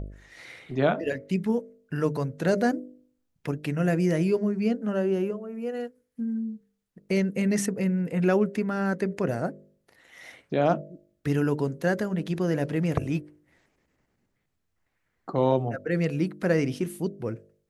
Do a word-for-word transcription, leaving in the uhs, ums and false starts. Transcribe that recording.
¿Ya? Pero al tipo lo contratan porque no le había ido muy bien, no le había ido muy bien en, en, en ese, en, en la última temporada, y- ¿Ya? pero lo contrata un equipo de la Premier League, la ¿Cómo? Premier League para dirigir fútbol.